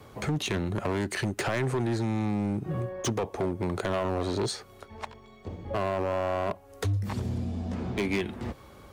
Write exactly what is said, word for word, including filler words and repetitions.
Pünktchen, aber wir kriegen keinen von diesen Superpunkten. Keine Ahnung, was es ist. Aber wir gehen.